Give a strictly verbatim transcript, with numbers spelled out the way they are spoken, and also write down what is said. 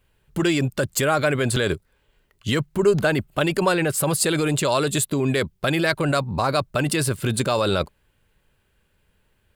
ఎప్పుడూ ఇంత చిరాకనిపించలేదు. ఎప్పుడూ దాని పనికిమాలిన సమస్యల గురించి ఆలోచిస్తూ ఉండే పనిలేకుండా బాగా పనిచేసే ఫ్రిడ్జ్ కావాలి నాకు.